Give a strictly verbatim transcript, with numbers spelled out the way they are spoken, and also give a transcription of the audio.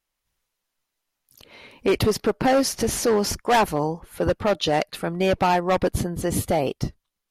It was proposed to source gravel for the project from nearby Robertson's estate.